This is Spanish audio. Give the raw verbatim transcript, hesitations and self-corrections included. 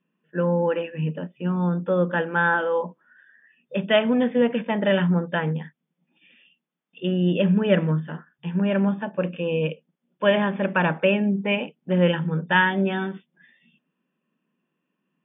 flores, vegetación, todo calmado. Esta es una ciudad que está entre las montañas y es muy hermosa. Es muy hermosa porque puedes hacer parapente desde las montañas.